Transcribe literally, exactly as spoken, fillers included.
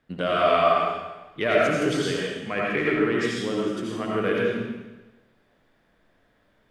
And uh, yeah, it's interesting. My favorite race was the two hundred. I didn't